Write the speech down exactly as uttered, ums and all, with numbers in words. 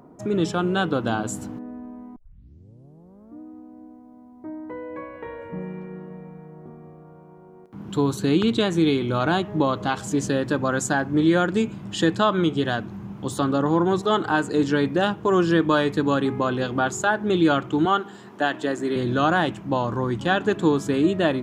می نشان نداده است. توسعه جزیره لارک با تخصیص اعتبار صد میلیاردی شتاب میگیرد. استاندار هرمزگان از اجرای ده پروژه با اعتباری بالغ بر صد میلیارد تومان در جزیره لارک با رویکرد توسعه‌ای در این